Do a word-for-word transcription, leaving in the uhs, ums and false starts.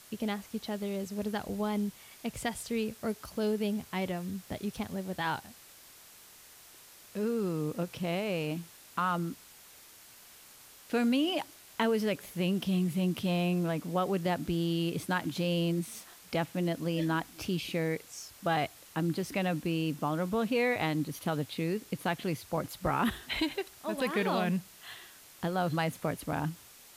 we can ask each other is, what is that one accessory or clothing item that you can't live without? Ooh, okay. Um, for me, I was like thinking, thinking, like, what would that be? It's not jeans, definitely not T-shirts, but I'm just going to be vulnerable here and just tell the truth. It's actually sports bra. That's oh, wow. a good one. I love my sports bra.